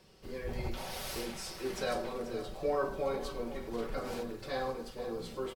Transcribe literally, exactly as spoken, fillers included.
It's, it's at one of those corner points when people are coming into town. It's one of those first